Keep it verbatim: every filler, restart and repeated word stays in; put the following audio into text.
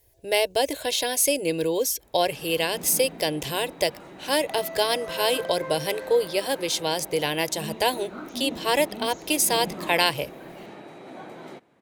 मैं बदख़शां से निमरोज़ और हेरात से कंधार तक हर अफ़गान भाई और बहन को यह विश्वास दिलाना चाहता हूँ कि भारत आपके साथ खड़ा है।